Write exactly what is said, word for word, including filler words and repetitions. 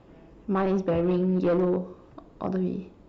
mine is wearing yellow all the way